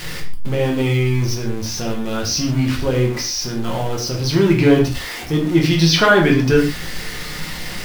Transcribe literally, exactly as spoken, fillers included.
mayonnaise and some uh, seaweed flakes and all that stuff. It's really good. It, if you describe it, it does.